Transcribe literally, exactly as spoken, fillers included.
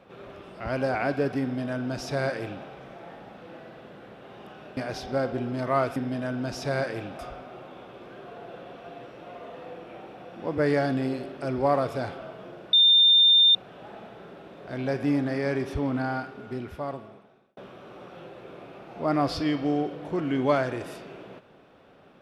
على عدد من المسائل، أسباب الميراث من المسائل، وبيان الورثة الذين يرثون بالفرض ونصيب كل وارث.